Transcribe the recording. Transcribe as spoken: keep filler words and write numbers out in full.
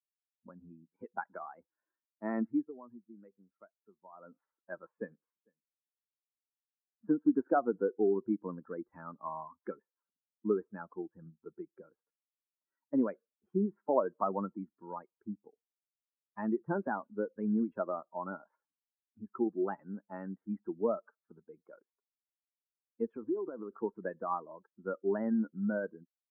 when he hit that guy. And he's the one who's been making threats of violence ever since. Since we discovered that all the people in the Grey Town are ghosts, Lewis now calls him the Big Ghost. Anyway, he's followed by one of these bright people. And it turns out that they knew each other on Earth. He's called Len, and he used to work for the Big Ghost. It's revealed over the course of their dialogue that Len murdered